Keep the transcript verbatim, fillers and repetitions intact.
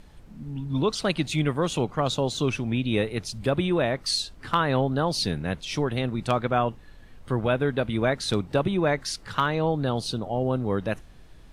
looks like it's universal across all social media. It's W X Kyle Nelson. That's shorthand we talk about for weather, W X. So W X Kyle Nelson, all one word. That's